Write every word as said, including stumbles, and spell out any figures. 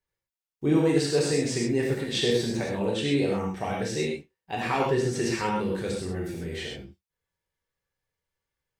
We will be discussing significant shifts in technology around privacy and how businesses handle customer information.